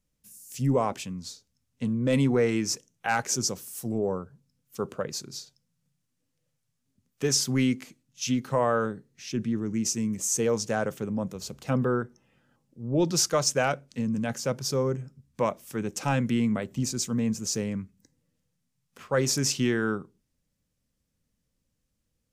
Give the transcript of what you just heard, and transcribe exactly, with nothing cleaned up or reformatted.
few options, in many ways acts as a floor for prices. This week, G C A R should be releasing sales data for the month of September. We'll discuss that in the next episode, but for the time being, my thesis remains the same. Prices here